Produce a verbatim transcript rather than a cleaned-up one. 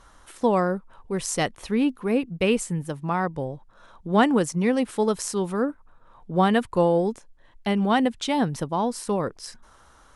floor were set three great basins of marble. One was nearly full of silver, one of gold, and one of gems of all sorts.